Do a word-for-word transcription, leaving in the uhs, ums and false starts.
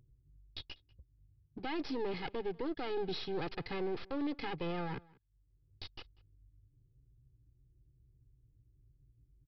Daji mai haɗe da dogayen bishiyu a tsakanin tsaunuka da yawa.